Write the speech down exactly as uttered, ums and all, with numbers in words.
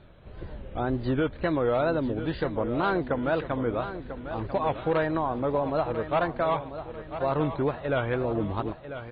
aan jidadka magaalada Muqdisho banaanka meel kamid ah aan ku afurayno anagoo madaxda qaranka ah waa runtii wax Ilaahay loogu mahadnaq